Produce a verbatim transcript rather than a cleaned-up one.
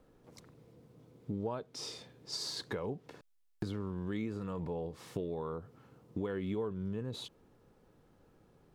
what scope is reasonable for where your ministry